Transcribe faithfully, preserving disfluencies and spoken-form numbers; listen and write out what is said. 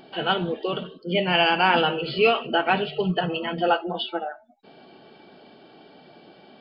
en el motor generarà l'emissió de gasos contaminants a l'atmosfera.